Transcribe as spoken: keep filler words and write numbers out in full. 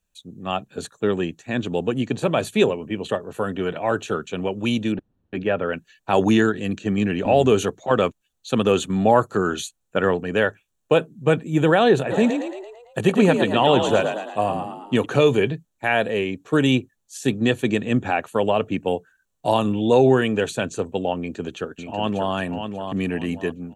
not as clearly tangible, but you can sometimes feel it when people start referring to it, our church and what we do together and how we're in community. All those are part of some of those markers that are ultimately there. But but the reality is, I think I think we have to acknowledge that um, you know, COVID had a pretty significant impact for a lot of people on lowering their sense of belonging to the church. Online, online community online. didn't